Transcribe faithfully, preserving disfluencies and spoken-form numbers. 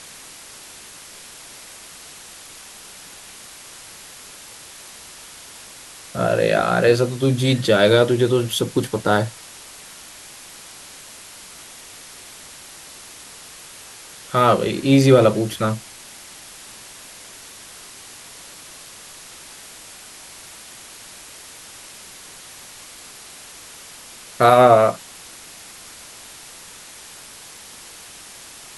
अरे यार, ऐसा तो तू जीत जाएगा, तुझे तो सब कुछ पता है। हाँ भाई, इजी वाला पूछना। हाँ।